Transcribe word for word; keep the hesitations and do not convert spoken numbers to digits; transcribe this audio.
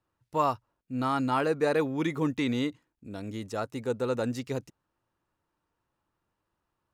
ಅಪ್ಪಾ ನಾ ನಾಳೆ ಬ್ಯಾರೆ ಊರಿಗ್ ಹೊಂಟಿನಿ, ನಂಗೀ ಜಾತಿಗದ್ದಲದ್ ಅಂಜಿಕಿ ಹತ್ಯಾದ.